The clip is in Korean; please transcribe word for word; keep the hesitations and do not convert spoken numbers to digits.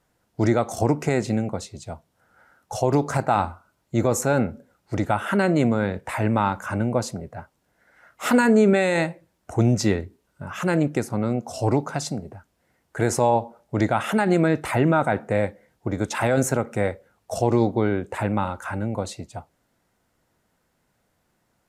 우리가 거룩해지는 것이죠. 거룩하다, 이것은 우리가 하나님을 닮아가는 것입니다. 하나님의 본질, 하나님께서는 거룩하십니다. 그래서 우리가 하나님을 닮아갈 때 우리도 자연스럽게 거룩을 닮아가는 것이죠.